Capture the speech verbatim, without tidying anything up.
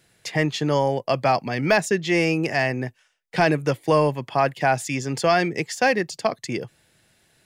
intentional about my messaging and kind of the flow of a podcast season. So I'm excited to talk to you.